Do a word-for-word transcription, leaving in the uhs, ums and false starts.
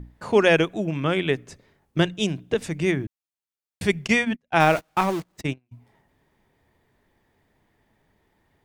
människor är det omöjligt, men inte för Gud. För Gud är allting